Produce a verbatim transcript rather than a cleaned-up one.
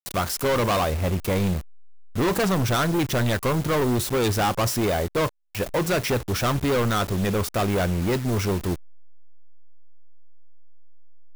svah skóroval aj Harry Kane. Dôkazom, že Angličania kontrolujú svoje zápasy je aj to, že od začiatku šampionátu nedostali ani jednu žltú